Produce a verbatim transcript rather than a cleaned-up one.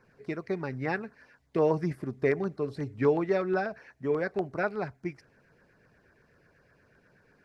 quiero que mañana todos disfrutemos, entonces yo voy a hablar, yo voy a comprar las pizzas